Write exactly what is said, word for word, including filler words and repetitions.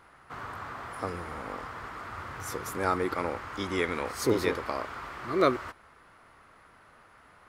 あのそうですね、アメリカの イーディーエム の ディージェー とかなんだ